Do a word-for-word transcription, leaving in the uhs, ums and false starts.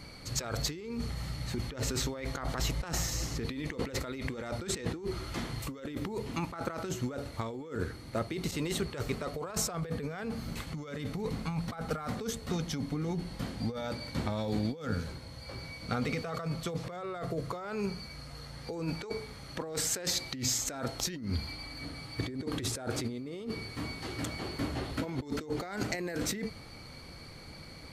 charging sudah sesuai kapasitas. Jadi ini dua belas kali dua ratus yaitu dua ribu empat ratus watt hour. Tapi di sini sudah kita kuras sampai dengan dua ribu empat ratus tujuh puluh watt hour. Nanti kita akan coba lakukan untuk proses discharging. Jadi untuk discharging ini membutuhkan energi